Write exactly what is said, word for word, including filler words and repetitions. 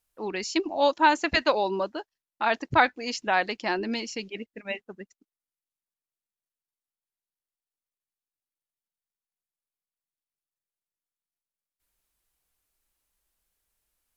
uğraşayım. O felsefe de olmadı. Artık farklı işlerle kendimi işe geliştirmeye çalıştım.